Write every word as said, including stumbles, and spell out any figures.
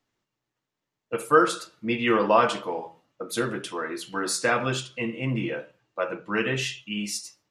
The first meteorological observatories were established in India by the British East